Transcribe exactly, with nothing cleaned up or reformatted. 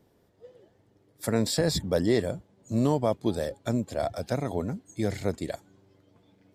Francesc Bellera no va poder entrar a Tarragona i es retirà.